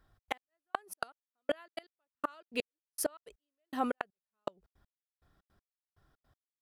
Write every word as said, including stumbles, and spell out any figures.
Amazon सँ हमरा लेल पठाओल गेल सब ईमेल हमरा देखाउ।